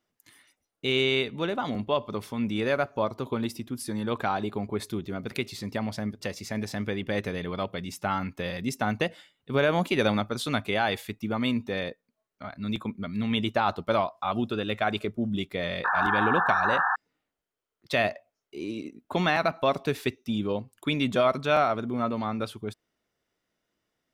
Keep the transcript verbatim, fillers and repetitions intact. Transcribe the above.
E volevamo un po' approfondire il rapporto con le istituzioni locali, con quest'ultima, perché ci sentiamo sempre, cioè si sente sempre ripetere l'Europa è distante, è distante, e volevamo chiedere a una persona che ha effettivamente, non dico non militato, però ha avuto delle cariche pubbliche a livello locale, cioè com'è il rapporto effettivo. Quindi Giorgia avrebbe una domanda su questo.